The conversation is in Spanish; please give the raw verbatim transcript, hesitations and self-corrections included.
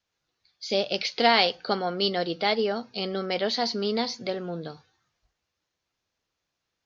Se extrae como minoritario en numerosas minas del mundo.